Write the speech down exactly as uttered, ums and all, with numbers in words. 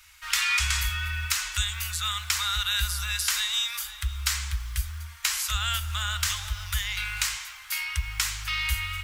Things aren't quite as they seem inside my domain.